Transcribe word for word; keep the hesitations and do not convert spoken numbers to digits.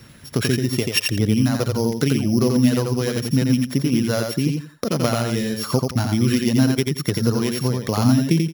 stošesťdesiatštyri navrhol tri úrovne rozvoja vesmírnych civilizácií. Prvá je schopná využiť energetické zdroje svojej planéty,